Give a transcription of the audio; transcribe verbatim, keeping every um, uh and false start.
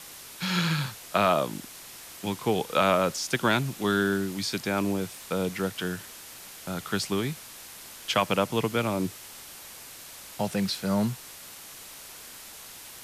um, well, cool. Uh, stick around where we sit down with uh, director uh, Chris Louie, chop it up a little bit on all things film.